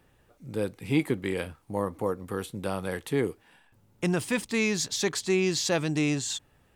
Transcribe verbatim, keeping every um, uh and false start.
that he could be a more important person down there, too. In the fifties, sixties, seventies,